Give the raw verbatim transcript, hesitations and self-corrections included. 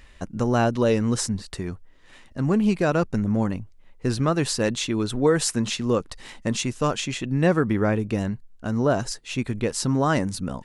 The lad lay and listened to, and when he got up in the morning, his mother said she was worse than she looked, and she thought she should never be right again unless she could get some lion's milk.